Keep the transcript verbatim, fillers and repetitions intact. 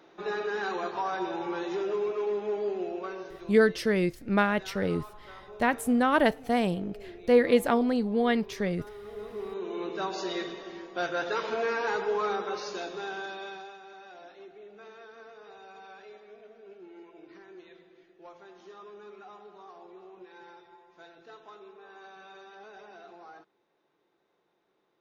Your truth, my truth. That's not a thing. There is only one truth.